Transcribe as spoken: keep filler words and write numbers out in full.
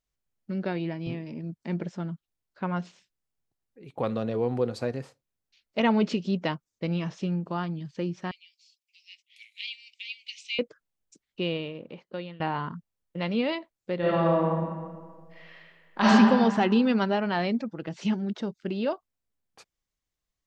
Nunca vi la nieve en, en persona, jamás. ¿Y cuando nevó en Buenos Aires? Era muy chiquita, tenía cinco años, seis años. Cassette que estoy en la, en la nieve, pero así como salí me mandaron adentro porque hacía mucho frío